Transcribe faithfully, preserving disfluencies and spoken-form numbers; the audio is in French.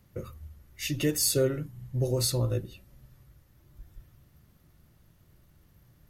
Chiquette seule, brossant un habit.